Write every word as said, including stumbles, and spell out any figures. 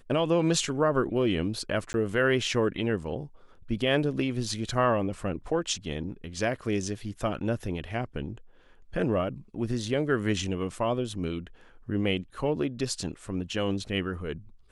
And although Mister Robert Williams, after a very short interval, began to leave his guitar on the front porch again, exactly as if he thought nothing had happened, Penrod, with his younger vision of a father's mood, remained coldly distant from the Jones neighborhood,